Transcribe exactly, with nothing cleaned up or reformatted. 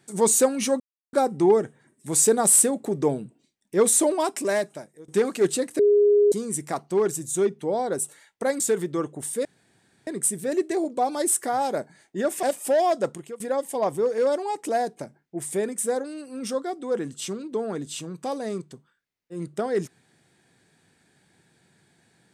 Você é um jogador, você nasceu com o dom. Eu sou um atleta, eu, tenho que, eu tinha que ter quinze, quatorze, dezoito horas para ir no servidor com o Fênix e ver ele derrubar mais cara. E eu é foda, porque eu virava e falava, eu, eu era um atleta, o Fênix era um, um jogador, ele tinha um dom, ele tinha um talento. Então ele